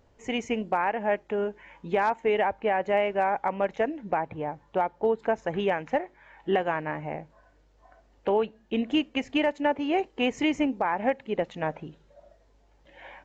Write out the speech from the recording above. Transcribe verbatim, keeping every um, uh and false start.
श्री सिंह बारहट या फिर आपके आ जाएगा अमरचंद बाटिया। तो आपको उसका सही आंसर लगाना है। तो इनकी किसकी रचना थी? ये केसरी सिंह बारहट की रचना थी।